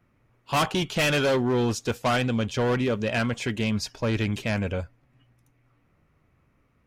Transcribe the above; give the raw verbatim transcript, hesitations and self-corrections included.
Hockey Canada rules define the majority of the amateur games played in Canada.